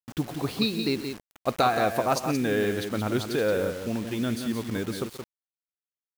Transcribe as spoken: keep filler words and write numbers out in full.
du kan gå helt ind, og der er forresten, øh, hvis man har lyst til at bruge nogle griner en timer på nettet, så